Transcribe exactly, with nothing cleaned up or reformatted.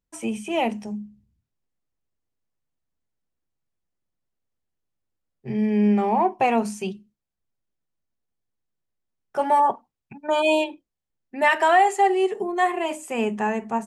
Sí, cierto. No, pero sí. Como me, me acaba de salir una receta de pastel